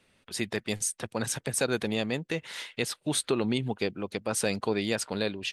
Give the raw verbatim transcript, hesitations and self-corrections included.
Si te piensas, te pones a pensar detenidamente, es justo lo mismo que lo que pasa en Code Geass con Lelouch.